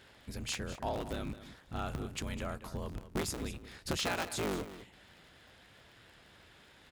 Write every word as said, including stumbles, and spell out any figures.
I'm sure all of them uh, who have joined our club recently. So shout out to